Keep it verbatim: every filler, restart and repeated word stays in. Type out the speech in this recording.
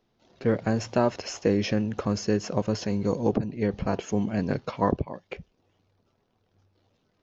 The unstaffed station consists of a single open-air platform and a car park.